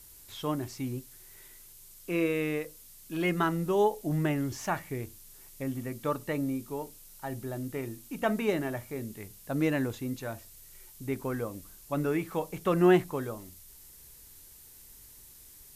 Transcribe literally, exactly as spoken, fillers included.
son así, eh, le mandó un mensaje el director técnico al plantel y también a la gente, también a los hinchas de Colón, cuando dijo, esto no es Colón.